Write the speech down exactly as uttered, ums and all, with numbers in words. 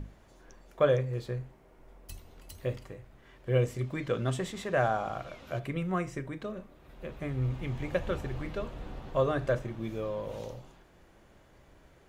¿Cuál es ese? Este. Pero el circuito, no sé si será... Aquí mismo hay circuito. ¿Implica esto el circuito? ¿O dónde está el circuito?